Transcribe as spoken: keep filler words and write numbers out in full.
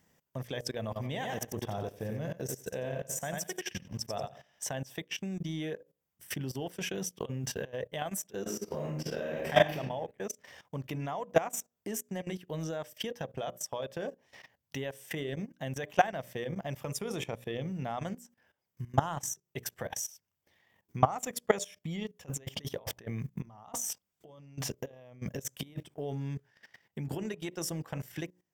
und vielleicht sogar noch mehr als brutale Filme, ist äh, Science Fiction. Und zwar Science Fiction, die philosophisch ist und äh, ernst ist und äh, kein Klamauk ist. Und genau das ist nämlich unser vierter Platz heute. Der Film, ein sehr kleiner Film, ein französischer Film namens Mars Express. Mars Express spielt tatsächlich auf dem Mars und ähm, es geht um, im Grunde geht es um Konflikt